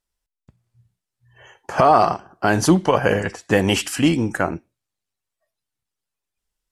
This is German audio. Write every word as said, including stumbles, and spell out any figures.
Pah, ein Superheld, der nicht fliegen kann.